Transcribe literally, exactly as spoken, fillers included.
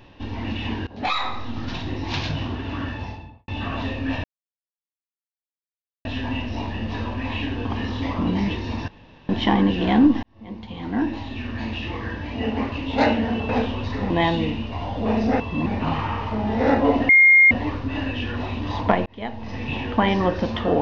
Shine again and Tanner, and then Spike gets playing with the toy.